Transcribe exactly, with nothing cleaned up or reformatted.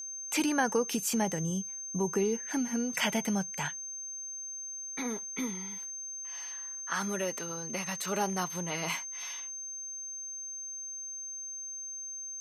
트림하고 기침하더니 목을 흠흠 가다듬었다. 아무래도 내가 졸았나 보네.